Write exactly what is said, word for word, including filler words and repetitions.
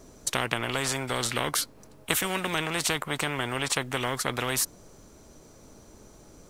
start analyzing those logs. If you want to manually check, we can manually check the logs, otherwise